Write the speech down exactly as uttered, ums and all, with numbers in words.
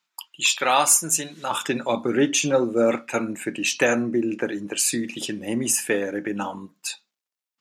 Die Straßen sind nach den Aboriginal-Wörtern für die Sternbilder in der südlichen Hemisphäre benannt.